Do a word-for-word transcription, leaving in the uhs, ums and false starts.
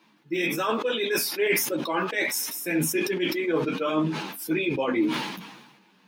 The example illustrates the context sensitivity of the term "free body".